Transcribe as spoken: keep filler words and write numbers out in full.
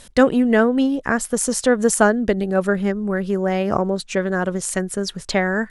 "Don't you know me?" asked the sister of the sun, bending over him where he lay, almost driven out of his senses with terror.